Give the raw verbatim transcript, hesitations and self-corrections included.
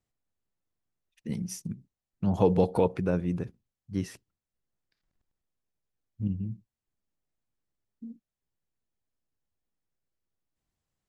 Sim, sim. Um Robocop da vida. Disse. Uhum.